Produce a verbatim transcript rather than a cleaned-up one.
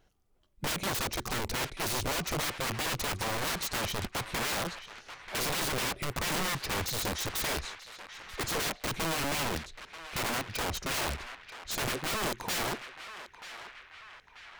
Making such a contact is as much about the ability of the alert station to pick you out as it is about improving your chances of success. It's about picking your nodes, getting it just right, so that when you call,